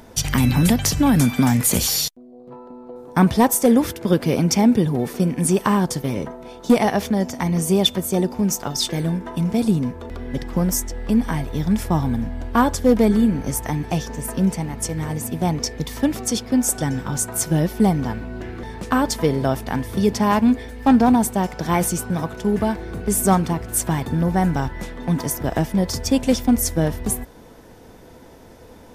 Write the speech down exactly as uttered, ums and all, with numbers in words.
hundertneunundneunzig. Am Platz der Luftbrücke in Tempelhof finden Sie Artwell. Hier eröffnet eine sehr spezielle Kunstausstellung in Berlin. Mit Kunst in all ihren Formen. Artwell Berlin ist ein echtes internationales Event mit fünfzig Künstlern aus zwölf Ländern. Artwell läuft an vier Tagen von Donnerstag, dreißigsten Oktober bis Sonntag, zweiten November und ist geöffnet täglich von zwölf bis